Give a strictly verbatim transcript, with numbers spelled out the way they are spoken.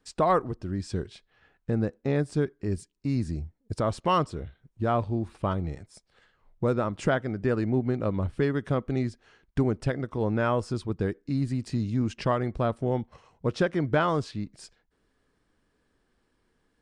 Start with the research. And the answer is easy. It's our sponsor, Yahoo Finance. Whether I'm tracking the daily movement of my favorite companies, doing technical analysis with their easy-to-use charting platform, or checking balance sheets,